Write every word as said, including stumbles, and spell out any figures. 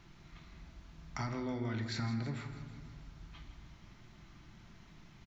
Орлова Александров.